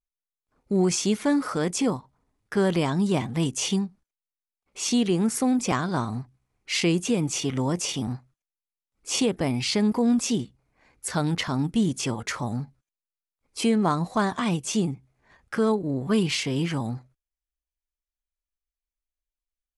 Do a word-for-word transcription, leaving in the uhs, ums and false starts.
五席分合旧，歌两眼未清。西陵松甲冷，谁见起罗情？妾本身功绩，曾承避九重。君王欢爱尽，歌舞为谁容？